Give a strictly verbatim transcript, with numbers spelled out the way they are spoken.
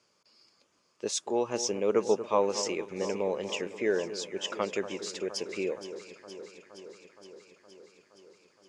The school has a notable policy of minimal interference, which contributes to its appeal.